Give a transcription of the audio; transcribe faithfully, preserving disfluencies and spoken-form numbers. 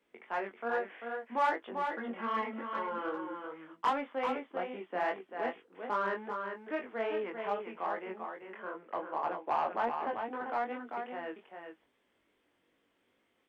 excited for March and springtime. Um, obviously, obviously, like you said, with fun, fun, good rain, and healthy garden comes a lot of wildlife touch in our garden because